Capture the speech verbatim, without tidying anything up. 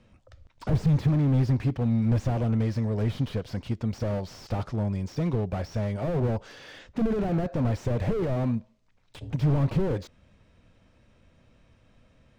I've seen too many amazing people miss out on amazing relationships and keep themselves stuck, lonely, and single by saying, oh, well, the minute I met them, I said, hey, um, do you want kids?